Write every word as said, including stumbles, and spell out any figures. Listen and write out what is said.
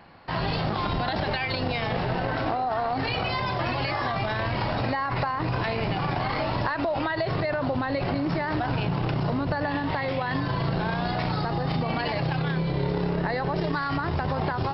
Para sa darling niya. Oo. Umalis na ba? Wala pa. Ayun na ba? Ah, umalis pero bumalik din siya. Bakit? Pumunta lang ng Taiwan. Ah. Tapos bumalik. Ayoko sumama. Takot ako.